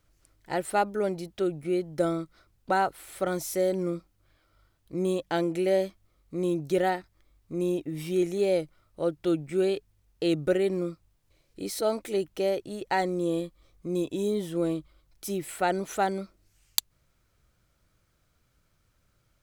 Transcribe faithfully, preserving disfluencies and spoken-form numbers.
Alpha blondy tojué dans pas français non ni anglais ni gra ni vielier otojué hébreu non isonkleke i anie ni inzoin ti fanu fanu.